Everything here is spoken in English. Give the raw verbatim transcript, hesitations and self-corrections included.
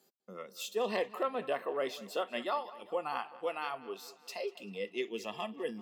Uh, still had Christmas decorations up. Now, y'all, when I when I was taking it, it was one hundred